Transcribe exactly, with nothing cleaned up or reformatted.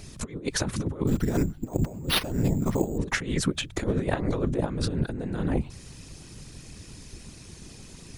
Three weeks after the war was begun, no notwithstanding of all the trees which had covered the angle of the Amazon and the Nanay.